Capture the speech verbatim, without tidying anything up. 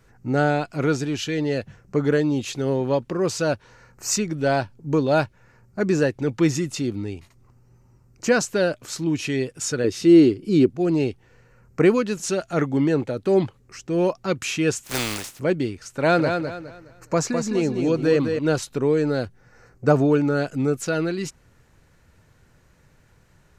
на разрешение пограничного вопроса всегда была обязательно позитивной. Часто в случае с Россией и Японией приводится аргумент о том, что общественность в обеих странах в последние годы настроена довольно националистически.